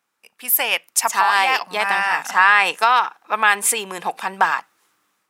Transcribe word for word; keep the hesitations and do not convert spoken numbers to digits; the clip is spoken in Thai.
พิเศษเฉพาะแยกออกมาแยกต่างหากใช่ก็ประมาณ สี่หมื่นหกพัน บาท